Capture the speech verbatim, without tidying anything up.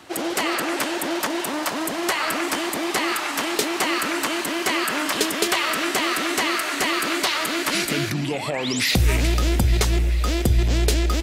And do the Harlem Shake.